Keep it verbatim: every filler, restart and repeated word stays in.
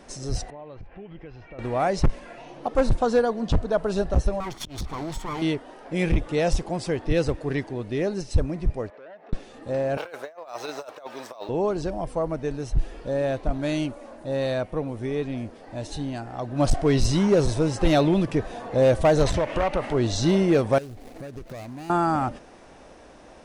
essas escolas públicas estaduais, para fazer algum tipo de apresentação artística. Isso aí enriquece com certeza o currículo deles, isso é muito importante, é, revela às vezes até alguns valores, é uma forma deles é, também é, promoverem assim, algumas poesias. Às vezes tem aluno que é, faz a sua própria poesia, vai, vai declamar.